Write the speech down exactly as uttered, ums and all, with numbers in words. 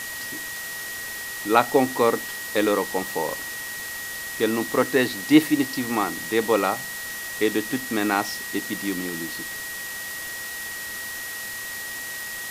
la Concorde et l'Euroconfort. Qu'elle nous protège définitivement d'Ebola et de toute menace épidémiologique.